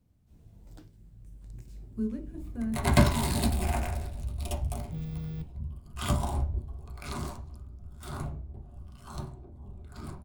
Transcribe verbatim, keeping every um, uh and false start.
We would prefer to